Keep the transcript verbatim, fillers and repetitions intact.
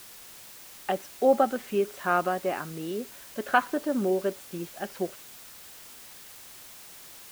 Als Oberbefehlshaber der Armee betrachtete Moritz dies als hochverräterisch.